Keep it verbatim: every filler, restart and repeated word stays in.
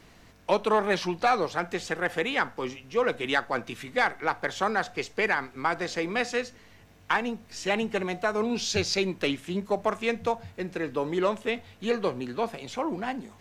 Otros resultados, antes se referían, pues yo le quería cuantificar. Las personas que esperan más de seis meses han, se han incrementado en un sesenta y cinco por ciento entre el dos mil once y el dos mil doce, en solo un año.